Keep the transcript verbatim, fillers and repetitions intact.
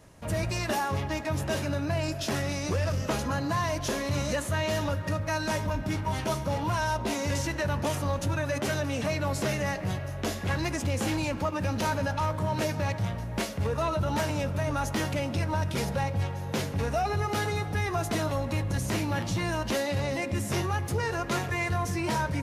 Take it out, think I'm stuck in the matrix. Where the fuck's my nitrate? Yes, I am a cook, I like when people fuck on my bitch. The shit that I'm posting on Twitter, they telling me, hey, don't say that. Now niggas can't see me in public, I'm driving the Alcor Maybach. With all of the money and fame, I still can't get my kids back. With all of the money and fame, I still don't get to see my children. They can see my Twitter, but they don't see how I be